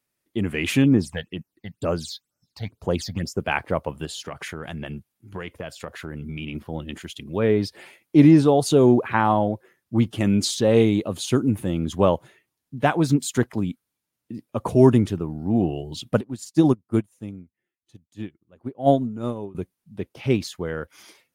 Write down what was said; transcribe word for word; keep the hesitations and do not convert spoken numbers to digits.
innovation is that it it does take place against the backdrop of this structure and then break that structure in meaningful and interesting ways. It is also how we can say of certain things, well, that wasn't strictly according to the rules, but it was still a good thing to do. Like we all know the the case where